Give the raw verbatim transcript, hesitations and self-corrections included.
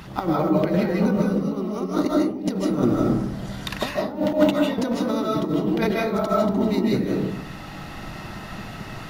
Agora vai pegar comida.